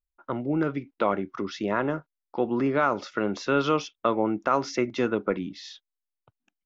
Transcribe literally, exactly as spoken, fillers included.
amb una victòria prussiana que obligà als francesos a aguantar el setge de París.